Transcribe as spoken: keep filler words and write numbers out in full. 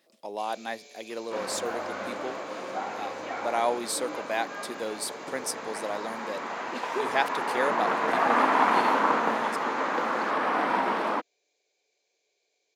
a lot, and I, I get a little assertive with people, uh, but I always circle back to those principles that I learned, that you have to care about people.